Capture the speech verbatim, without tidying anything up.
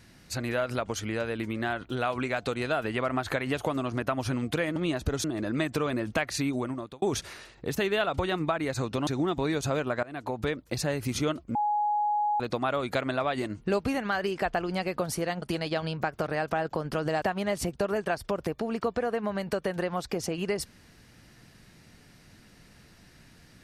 Sanidad la posibilidad de eliminar la obligatoriedad de llevar mascarillas cuando nos metamos en un tren, pero en el metro, en el taxi o en un autobús. Esta idea la apoyan varias autónomas. Según ha podido saber la cadena COPE, esa decisión no de tomar hoy. Carmen Lavallen. Lo piden Madrid y Cataluña, que consideran que tiene ya un impacto real para el control de la... También el sector del transporte público, pero de momento tendremos que seguir...